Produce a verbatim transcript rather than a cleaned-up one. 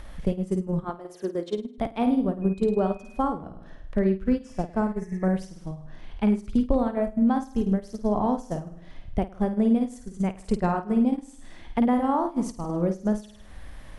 things in Muhammad's religion that anyone would do well to follow, for he preached that God was merciful, and his people on earth must be merciful also, that cleanliness was next to godliness, and that all his followers must